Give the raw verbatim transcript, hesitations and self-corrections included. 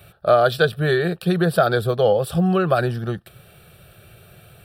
아, 아시다시피 케이비에스 안에서도 선물 많이 주기로